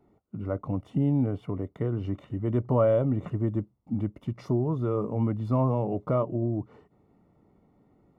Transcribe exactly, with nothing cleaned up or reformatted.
de la cantine sur lesquels j'écrivais des poèmes, j'écrivais des, des petites choses euh, en me disant au cas où